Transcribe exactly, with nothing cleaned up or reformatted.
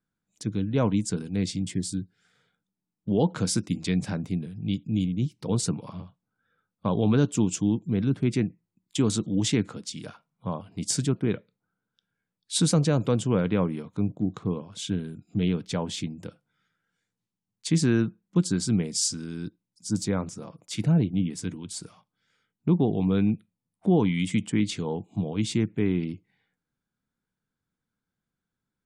这个料理者的内心却是，我可是顶尖餐厅的，你你你懂什么啊？啊，我们的主厨每日推荐就是无懈可击啊！啊，你吃就对了。事实上，这样端出来的料理哦，跟顾客哦是没有交心的。其实不只是美食是这样子哦，其他领域也是如此啊。如果我们过于去追求某一些被